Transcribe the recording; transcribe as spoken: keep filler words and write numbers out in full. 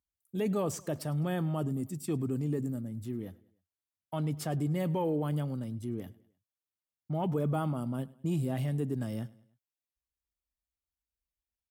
Lagos kacha nwee mmadụ n'etiti obodo niile dị na Naịjirịa. Ọnịcha dị n'ebe ọwụwa anyanwụ Naịjirịa, ma ọ bụ ebe a ma ama n'ihi ahịa ndị dị na ya.